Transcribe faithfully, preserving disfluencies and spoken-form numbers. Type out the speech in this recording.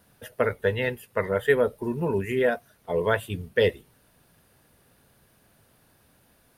pertanyents per la seva cronologia al Baix Imperi.